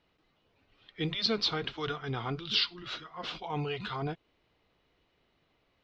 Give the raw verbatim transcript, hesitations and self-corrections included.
In dieser Zeit wurde eine Handelsschule für Afroamerikaner